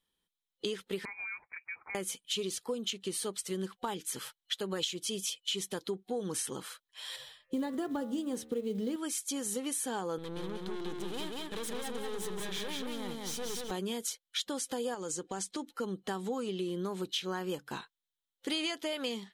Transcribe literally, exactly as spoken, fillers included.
Их приходилось через кончики собственных пальцев, чтобы ощутить чистоту помыслов. Иногда богиня справедливости зависала на минуту или две, разглядывая изображение, силясь понять, что стояло за поступком того или иного человека. «Привет, Эми!